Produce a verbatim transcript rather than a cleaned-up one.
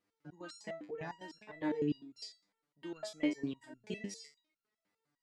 Dues temporades en alevins, dues més en infantils.